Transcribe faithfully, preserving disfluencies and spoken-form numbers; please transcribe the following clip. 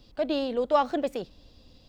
ก็ดีรู้ตัวขึ้นไปสิ